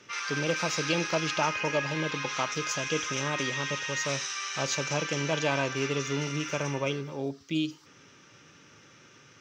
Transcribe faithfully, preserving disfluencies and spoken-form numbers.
तो मेरे ख्याल से गेम कब स्टार्ट होगा भाई, मैं तो काफ़ी एक्साइटेड हूँ यार। यहाँ पे थोड़ा सा अच्छा घर के अंदर जा रहा है, धीरे धीरे जूम भी कर रहा है मोबाइल। ओपी